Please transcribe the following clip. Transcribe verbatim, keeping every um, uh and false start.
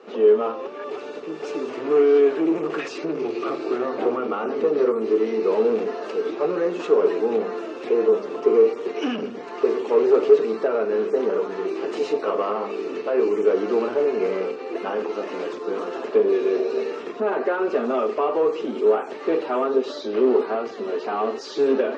제마 정말 흘림까지는 못 봤고요. 정말 많은 팬 여러분들이 너무 환호를 해주셔가지고 그래도 되게 계속 거기서 계속 있다가는 팬 여러분들이 다치실까봐 빨리 우리가 이동을 하는 게 나을 것 같아가지고요. 네네네.那刚刚讲到了 bubble tea 以外，对台湾的食物还有什么想要吃的